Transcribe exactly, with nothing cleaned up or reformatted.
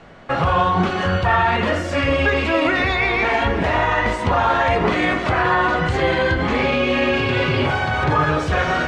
Home by the sea, victory, and that's why we're proud to be one oh seven.